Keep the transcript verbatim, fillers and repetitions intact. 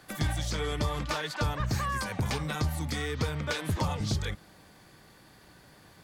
fühlt sich schön und leicht an, die Zeit bewundern zu geben, wenn's Punch denkt.